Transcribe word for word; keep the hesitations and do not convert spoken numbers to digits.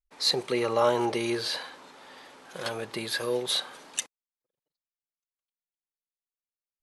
simply align these uh, with these holes.